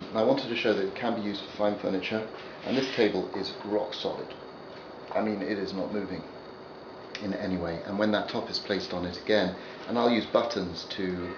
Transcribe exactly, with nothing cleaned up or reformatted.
I wanted to show that it can be used for fine furniture, and this table is rock solid. I mean, it is not moving in any way, and when that top is placed on it again, and I'll use buttons to